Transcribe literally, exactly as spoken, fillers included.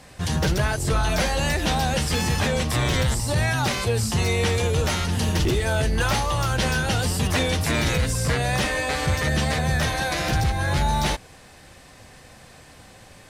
And that's why it really hurts, cause you do it to yourself, just you. You're no one else, you do it to yourself.